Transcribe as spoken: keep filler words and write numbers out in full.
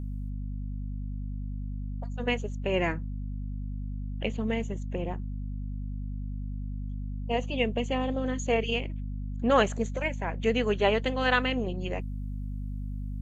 Eso me desespera, eso me desespera. Sabes que yo empecé a verme una serie, no, es que estresa. Yo digo, ya yo tengo drama en mi vida.